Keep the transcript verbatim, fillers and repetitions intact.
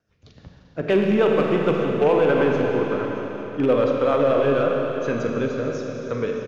Aquell dia el partit de futbol era més important, i la vesprada a l'era, sense presses, també.